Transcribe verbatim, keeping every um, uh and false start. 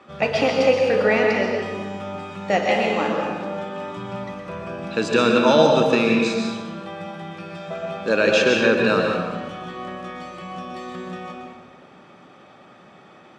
I can't take for granted that anyone has done all the things that I should have done.